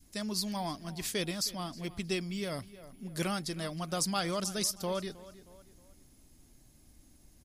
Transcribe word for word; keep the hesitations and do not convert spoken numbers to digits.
temos uma, uma diferença, uma, uma epidemia grande, né? Uma das maiores da história